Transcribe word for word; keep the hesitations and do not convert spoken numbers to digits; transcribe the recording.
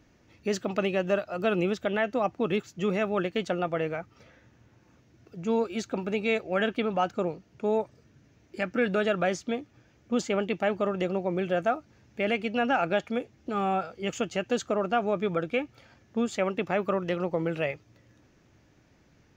इस कंपनी के अंदर अगर निवेश करना है तो आपको रिस्क जो है वो लेके ही चलना पड़ेगा। जो इस कंपनी के ऑर्डर की मैं बात करूं तो अप्रैल दो हज़ार बाईस में दो सौ पचहत्तर करोड़ देखने को मिल रहा था। पहले कितना था, अगस्त में एक सौ छत्तीस करोड़ था, वो अभी बढ़ के दो सौ पचहत्तर करोड़ देखने को मिल रहा है।